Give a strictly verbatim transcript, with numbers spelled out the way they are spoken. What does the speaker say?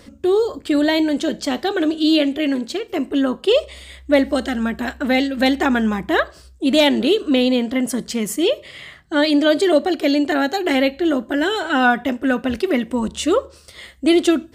to queue line నుంచి వచ్చాక మనం ఈ ఎంట్రీ నుంచే టెంపుల్లోకి వెళ్ళిపోతాం అనమాట వెల్ వెళ్తామన్నమాట ఇదే అండి మెయిన్ ఎంట్రన్స్ వచ్చేసి ఇందులోంచి లోపలికి వెళ్ళిన తర్వాత డైరెక్ట్ లోపల టెంపుల్ లోపలికి వెళ్ళిపోవచ్చు దీని చుట్టూ